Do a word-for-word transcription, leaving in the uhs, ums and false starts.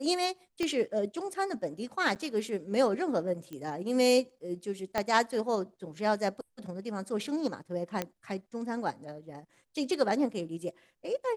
因为就是呃中餐的本地化，这个是没有任何问题的，因为呃就是大家最后总是要在不同的地方做生意嘛，特别开开中餐馆的人，这这个完全可以理解。哎，但